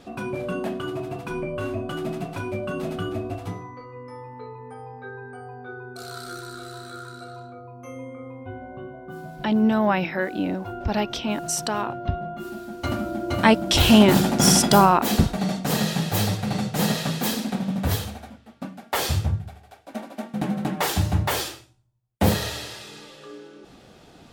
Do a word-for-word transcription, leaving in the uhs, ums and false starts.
I know I hurt you, but I can't stop. I can't stop.